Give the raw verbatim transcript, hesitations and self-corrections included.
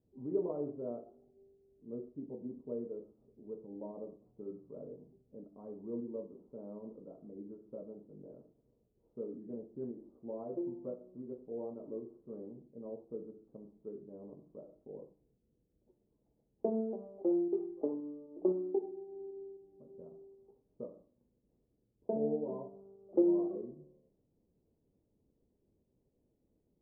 realize that most people do play this with a lot of stirred fretting, and I really love the sound of that major seventh in there. So you're going to hear me slide from fret three to four on that low string, and also just come straight down on fret four. Like that. So, pull off, slide,